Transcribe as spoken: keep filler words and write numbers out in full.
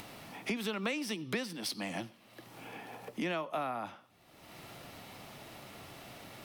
He was an amazing businessman. You know, uh,